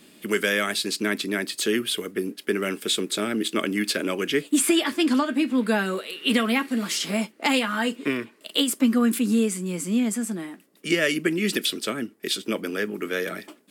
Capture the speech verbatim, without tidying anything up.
with A I since nineteen ninety-two, so I've been, it's been around for some time. It's not a new technology. You see, I think a lot of people go, it only happened last year. A I, mm. it's been going for years and years and years, hasn't it? Yeah, you've been using it for some time. It's just not been labelled with A I.